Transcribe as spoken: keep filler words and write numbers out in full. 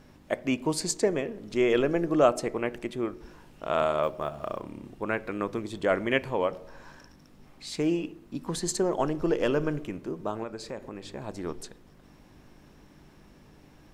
একটা ইকোসিস্টেমের যে এলিমেন্টগুলো আছে কোনো একটা কিছুর কোনো একটা নতুন কিছু জার্মিনেট হওয়ার, সেই ইকোসিস্টেমের অনেকগুলো এলিমেন্ট কিন্তু বাংলাদেশে এখন এসে হাজির হচ্ছে।